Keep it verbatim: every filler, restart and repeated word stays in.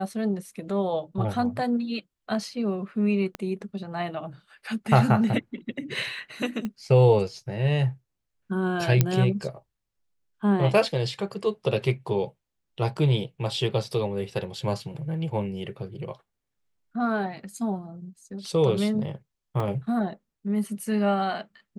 するんですけど、まあ、簡はいはい。単に足を踏み入れていいとこじゃないのは分かってるんで そうですね。はい、会悩ましい。計か。まはい。あ確かに資格取ったら結構楽に、まあ就活とかもできたりもしますもんね。日本にいる限りは。はい、そうなんですよ。ちょっそうと面、ですね。はい。はい、面接が